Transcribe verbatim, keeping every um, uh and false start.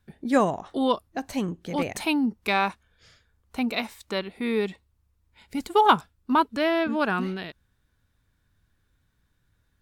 Ja, och, jag tänker och det. Och tänka, tänka efter hur... Vet du vad? Madde, mm. våran